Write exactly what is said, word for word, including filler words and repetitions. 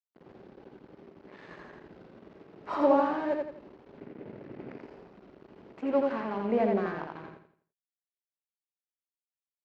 เพราะว่าที่ลูกค้าร้องเรียนมา